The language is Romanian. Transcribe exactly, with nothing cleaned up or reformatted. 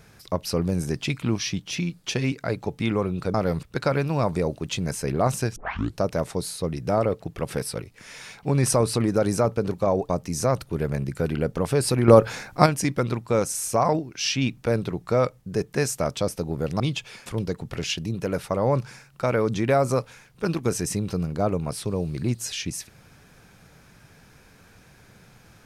absolvenți de ciclu și ci cei ai copiilor în căminare pe care nu aveau cu cine să-i lase. Comunitatea a fost solidară cu profesorii. Unii s-au solidarizat pentru că au empatizat cu revendicările profesorilor, alții pentru că sau și pentru că detestă această guvernare mici, frunte cu președintele faraon, care o girează pentru că se simt în egală măsură umiliți și sfinți.